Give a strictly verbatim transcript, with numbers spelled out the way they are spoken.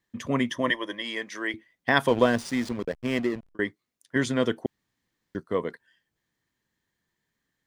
in twenty twenty with a knee injury, half of last season with a hand injury. Here's another quote from Jurkovec.